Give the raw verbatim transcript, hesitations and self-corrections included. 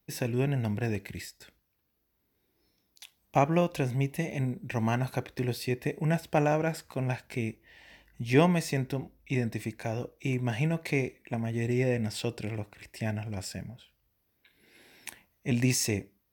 Te saludo en el nombre de Cristo. Pablo transmite en Romanos capítulo siete unas palabras con las que yo me siento identificado e imagino que la mayoría de nosotros los cristianos lo hacemos. Él dice,